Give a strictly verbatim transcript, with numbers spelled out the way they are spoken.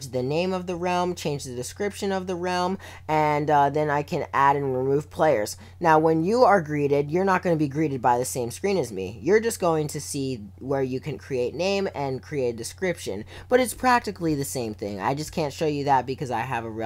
the name of the realm, change the description of the realm, and uh, then I can add and remove players. Now, when you are greeted, you're not going to be greeted by the same screen as me. You're just going to see where you can create name and create a description, but it's practically the same thing. I just can't show you that because I have a realm